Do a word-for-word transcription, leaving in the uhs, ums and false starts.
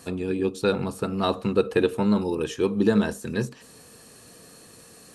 oynuyor yoksa masanın altında telefonla mı uğraşıyor bilemezsiniz.